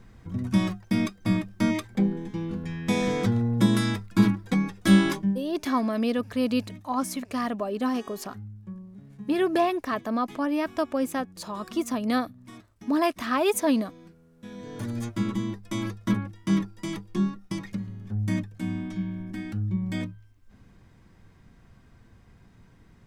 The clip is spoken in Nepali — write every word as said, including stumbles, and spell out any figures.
यही ठाउँमा मेरो क्रेडिट अस्वीकार भइरहेको छ। मेरो ब्याङ्क खातामा पर्याप्त पैसा छ कि छैन मलाई थाहै छैन।